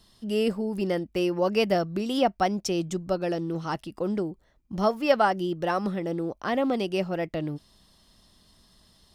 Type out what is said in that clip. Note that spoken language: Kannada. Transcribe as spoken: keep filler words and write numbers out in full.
ಗೇಹೂವಿನಂತೆ ಒಗೆದ ಬಿಳಿಯ ಪಂಚೆ ಜುಬ್ಬಗಳನ್ನು ಹಾಕಿಕೊಂಡು ಭವ್ಯವಾಗಿ ಬ್ರಾಹ್ಮಣನು ಅರಮನೆಗೆ ಹೊರಟನು